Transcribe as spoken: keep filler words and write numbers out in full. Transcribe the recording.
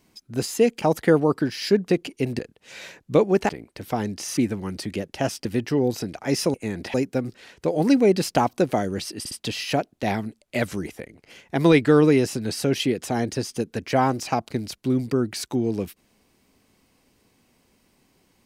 The sick healthcare workers should pick independent, but without to find see the ones who get test individuals and isolate and isolate them. The only way to stop the virus is to shut down everything. Emily Gurley is an associate scientist at the Johns Hopkins Bloomberg School of